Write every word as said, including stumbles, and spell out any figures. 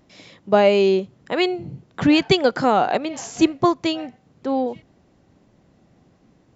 by I mean creating a car I mean simple thing to